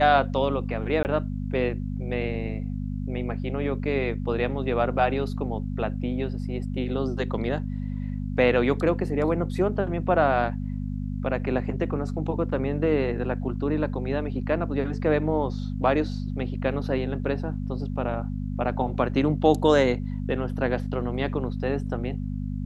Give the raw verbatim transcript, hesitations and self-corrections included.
todo lo que habría, ¿verdad? Me, me imagino yo que podríamos llevar varios como platillos, así, estilos de comida, pero yo creo que sería buena opción también para, para que la gente conozca un poco también de, de la cultura y la comida mexicana. Pues ya ves que vemos varios mexicanos ahí en la empresa, entonces para, para compartir un poco de, de nuestra gastronomía con ustedes también.